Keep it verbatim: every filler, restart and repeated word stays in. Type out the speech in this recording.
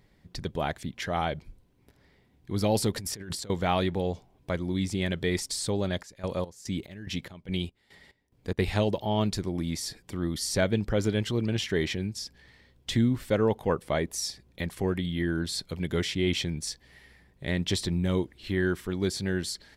to the Blackfeet tribe. It was also considered so valuable by the Louisiana-based Solanex L L C energy company that they held on to the lease through seven presidential administrations, two federal court fights, and forty years of negotiations. And just a note here for listeners,